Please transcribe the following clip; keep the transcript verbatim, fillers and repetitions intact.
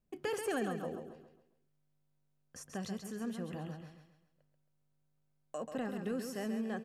Persilinovou. Stařec zamžoural. Opravdu jsem na